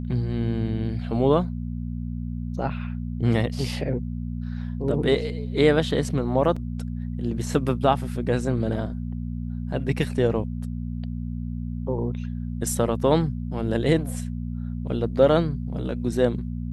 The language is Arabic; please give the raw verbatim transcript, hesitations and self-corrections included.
مم، حموضة. صح. ماشي. مش أوي. طب ايه، قول. ايه يا باشا اسم المرض اللي بيسبب ضعف في جهاز المناعة؟ هديك اختيارات: قول. السرطان ولا الايدز ولا الضرن ولا الجذام؟